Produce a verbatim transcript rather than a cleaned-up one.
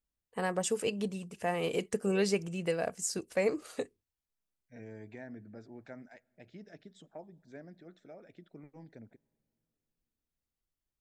انا بشوف ايه الجديد، فايه التكنولوجيا الجديدة بقى في السوق، فاهم؟ آه، جامد. بس وكان أ- اكيد اكيد صحابك زي ما انت قلت في الاول، اكيد كلهم كانوا